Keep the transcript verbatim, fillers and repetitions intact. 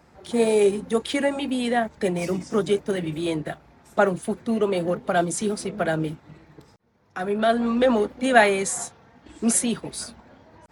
que yo quiero en mi vida tener un proyecto de vivienda para un futuro mejor para mis hijos y para mí. A mí más me motiva es mis hijos.